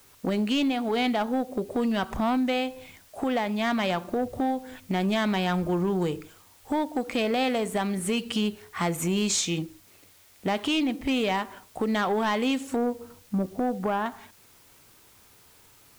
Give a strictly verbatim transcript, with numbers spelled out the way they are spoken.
Wengine huenda huku kunywa pombe, kula nyama ya kuku na nyama ya nguruwe. Huku kelele za mziki haziishi. Lakini pia kuna uhalifu mkubwa